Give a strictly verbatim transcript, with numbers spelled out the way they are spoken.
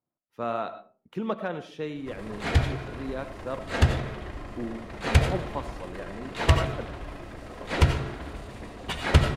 فكل ما كان الشيء يعني حرية أكثر ومو مفصل يعني صار أسهل.